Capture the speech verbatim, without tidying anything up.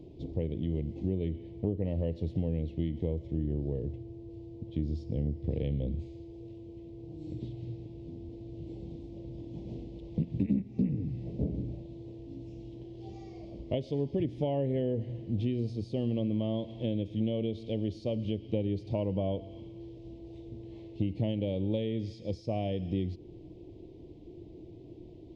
Just pray that you would really work in our hearts this morning as we go through your word. In Jesus' name we pray, amen. All right, so we're pretty far here in Jesus' Sermon on the Mount, and if you noticed, every subject that he has taught about, he kind of lays aside the